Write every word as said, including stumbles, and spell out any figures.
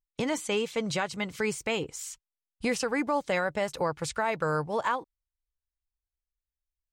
in a safe and judgment-free space. Your Cerebral therapist or prescriber will out